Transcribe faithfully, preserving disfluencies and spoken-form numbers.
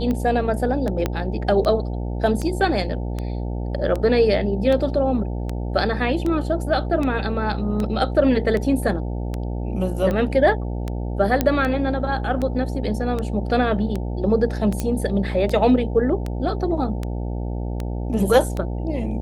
سنة مثلا لما يبقى عندك او او خمسين سنة، يعني ربنا يعني يدينا طول العمر، فانا هعيش مع الشخص ده اكتر مع مع اكتر من ثلاثين سنة. بالظبط. تمام كده. فهل ده معناه ان انا بقى اربط نفسي بانسان انا مش مقتنعة بيه لمدة خمسين سنة من حياتي، عمري كله؟ لا طبعا، بالظبط. مجازفة. يعني